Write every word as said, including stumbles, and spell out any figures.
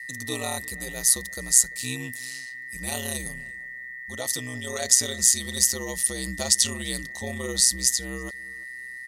גדולה כדי לעשות כאן עסקים. הנה הרעיון. Good afternoon, Your Excellency, Minister of Industry and Commerce, Mister